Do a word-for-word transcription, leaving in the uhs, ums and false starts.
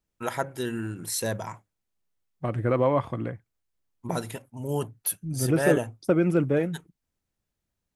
لحد السابع. بعد كده بوخ ولا ايه؟ بعد كده موت ده لسه زبالة. لسه بينزل باين.